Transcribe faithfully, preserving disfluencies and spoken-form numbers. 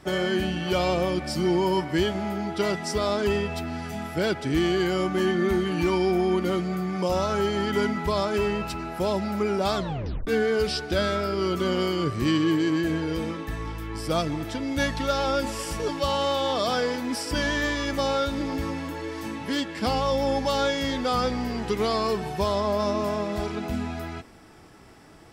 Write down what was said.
Ja, zur Winterzeit fährt er Millionen Meilen weit vom Land der Sterne her. Sankt Niklas war ein Seemann, wie kaum ein anderer war.